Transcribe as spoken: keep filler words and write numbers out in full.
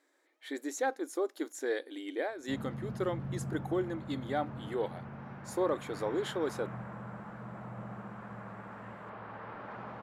шістдесят відсотків це Ліля з її комп'ютером із прикольним ім'ям Йога. сорок, що залишилося,